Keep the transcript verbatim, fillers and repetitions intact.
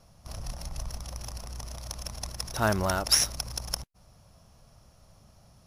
Time lapse.